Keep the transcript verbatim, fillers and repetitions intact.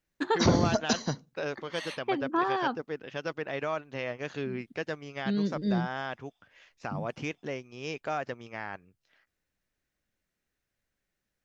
คือประมาณนั้นแต่มันก็จะแต่เห็นภามันจะเป็นเขาพจะเป็นเขาจะเป็นไอดอลแทนก็คือก็จะมีงานทุกอืมอืมสัปดาห์ทุกเสาร์อาทิตย์อะไรอย่างนี้ก็จะมีงาน